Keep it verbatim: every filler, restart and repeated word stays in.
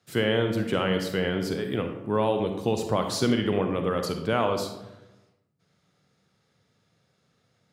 fans or Giants fans, you know, we're all in a close proximity to one another outside of Dallas.